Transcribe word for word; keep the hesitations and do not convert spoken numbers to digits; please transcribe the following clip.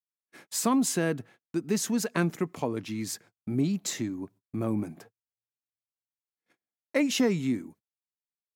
Some said that this was anthropology's Me Too moment. H A U